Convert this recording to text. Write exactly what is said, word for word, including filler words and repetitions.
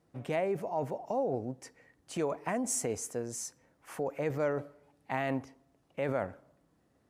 gave of old to your ancestors forever and ever.